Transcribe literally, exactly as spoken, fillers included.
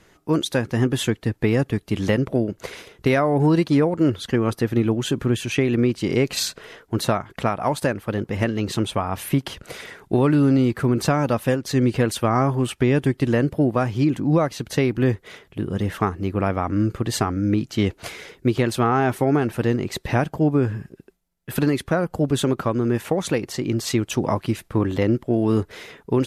onsdag, da han besøgte Bæredygtigt Landbrug. Det er overhovedet ikke i orden, skriver Stephanie Lose på det sociale medie X. Hun tager klart afstand fra den behandling, som Svarer fik. Ordlyden i kommentarer, der faldt til Michael Svarer hos Bæredygtigt Landbrug, var helt uacceptable, lyder det fra Nikolaj Wammen på det samme medie. Michael Svarer er formand for den ekspertgruppe, for den ekspertgruppe, som er kommet med forslag til en C O to afgift på landbruget.